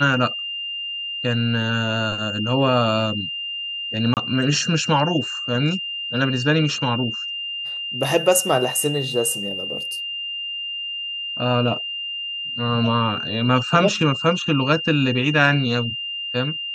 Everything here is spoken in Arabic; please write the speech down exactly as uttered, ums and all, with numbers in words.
لا، كان آه، اللي هو يعني ما- مش مش معروف، فاهمني؟ انا بالنسبه لي مش معروف. بحب اسمع لحسين الجسمي انا برضه. اه لا، آه ما يعني ما بفهمش ما بفهمش اللغات اللي بعيده عني قوي، فاهم؟